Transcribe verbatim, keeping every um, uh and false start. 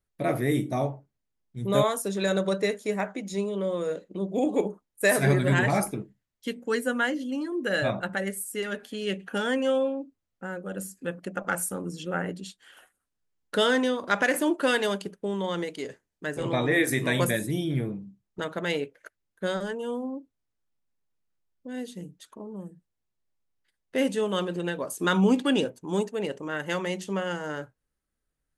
para ver e tal. Então, Nossa, Juliana, eu botei aqui rapidinho no, no Google, Serra do Serra Rio do do Rio do Rastro. Rastro? Que coisa mais linda! Ah, Apareceu aqui Canyon. Ah, agora é porque tá passando os slides. Canyon. Apareceu um Canyon aqui com o nome aqui, mas eu não, Fortaleza, não Itaim consigo. Bezinho. Não, calma aí. Canyon. Ué, gente, qual o nome? Perdi o nome do negócio. Mas muito bonito, muito bonito. Mas realmente uma,